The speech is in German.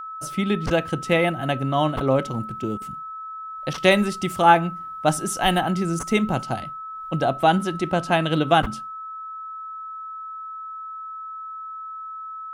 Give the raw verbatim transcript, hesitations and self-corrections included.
dass viele dieser Kriterien einer genauen Erläuterung bedürfen. Es stellen sich die Fragen, was ist eine Antisystempartei und ab wann sind die Parteien relevant?